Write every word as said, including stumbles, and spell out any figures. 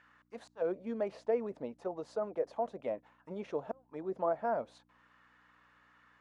If so, you may stay with me till the sun gets hot again, and you shall help me with my house."